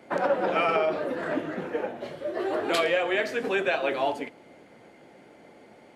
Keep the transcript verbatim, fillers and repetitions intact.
Uh, no, yeah, we actually played that like all together.